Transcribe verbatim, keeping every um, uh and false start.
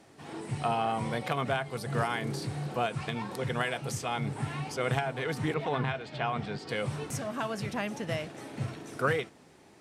Um, then coming back was a grind, but and looking right at the sun. So it had it was beautiful and had its challenges too. So how was your time today? Great.